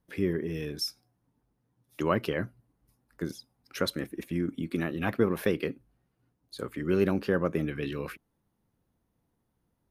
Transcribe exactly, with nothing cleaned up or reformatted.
here is, do I care? Because trust me, if, if you, you can, you're not gonna be able to fake it. So if you really don't care about the individual, if